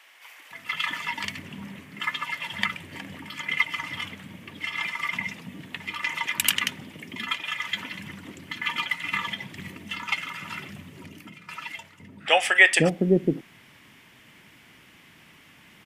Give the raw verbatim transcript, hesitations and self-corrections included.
Don't forget to... Don't forget to